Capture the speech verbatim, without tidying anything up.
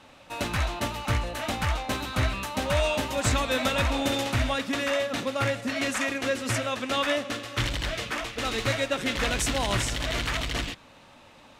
خوشحال ملک و مایکل خدا را تلیه زیرین غیز و سلاف ناوه بناوه که که دخیل دلکس ماس